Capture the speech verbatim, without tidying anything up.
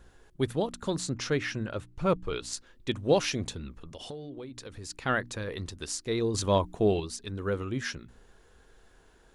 With what concentration of purpose did Washington put the whole weight of his character into the scales of our cause in the Revolution?